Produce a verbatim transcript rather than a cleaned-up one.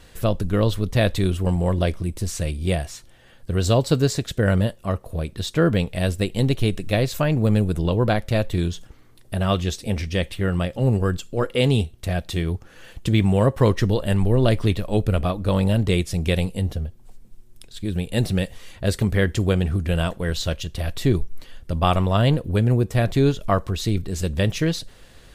felt the girls with tattoos were more likely to say yes. The results of this experiment are quite disturbing, as they indicate that guys find women with lower back tattoos, and I'll just interject here in my own words, or any tattoo, to be more approachable and more likely to open about going on dates and getting intimate. Excuse me, intimate, as compared to women who do not wear such a tattoo. The bottom line, women with tattoos are perceived as adventurous,